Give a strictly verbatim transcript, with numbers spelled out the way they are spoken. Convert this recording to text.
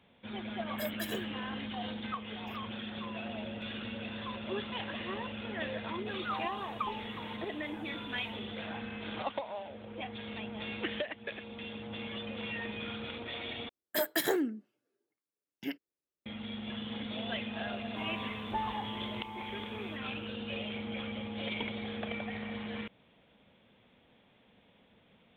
Look at her! Oh my god! And then here's my hand. Oh. That's my hand. Like, okay.